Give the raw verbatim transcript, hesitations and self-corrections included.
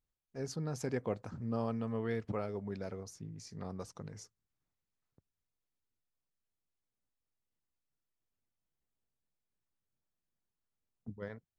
Es una serie corta. No, no me voy a ir por algo muy largo si, si no andas con eso. Bueno.